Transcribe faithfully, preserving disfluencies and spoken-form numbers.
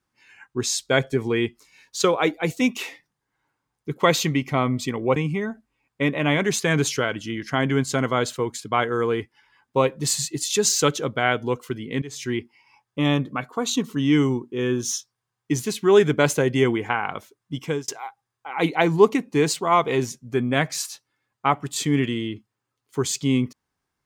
respectively. So I, I think the question becomes, you know, what in here? And and I understand the strategy. You're trying to incentivize folks to buy early, but this is it's just such a bad look for the industry. And my question for you is, is this really the best idea we have? Because I, I look at this, Rob, as the next opportunity for skiing